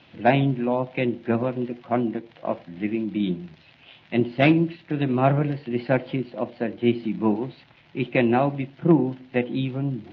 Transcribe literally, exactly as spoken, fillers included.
blind law can govern the conduct of living beings. And thanks to the marvelous researches of Sir J C Bose, it can now be proved that even